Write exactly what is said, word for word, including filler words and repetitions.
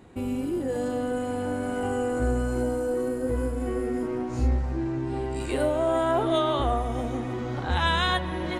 You're all I